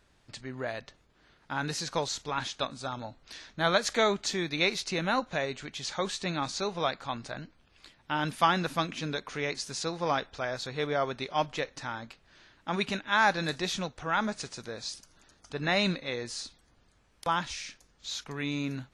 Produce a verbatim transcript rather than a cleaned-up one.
to be read. And this is called splash dot xaml. Now let's go to the H T M L page which is hosting our Silverlight content and find the function that creates the Silverlight player. So here we are with the object tag, and we can add an additional parameter to this. The name is splash screen